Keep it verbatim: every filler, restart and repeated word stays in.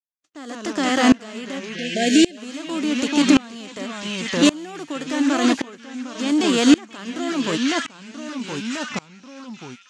സ്ഥലത്ത് കയറാൻ വലിയ വില കൂടിയ ടിക്കറ്റ് വാങ്ങിയിട്ട് എന്നോട് കൊടുക്കാൻ പറഞ്ഞപ്പോൾ എന്റെ എല്ലാ കൺട്രോളും പോയി.